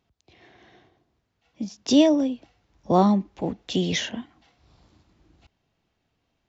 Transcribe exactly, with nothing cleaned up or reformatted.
сделай лампу тише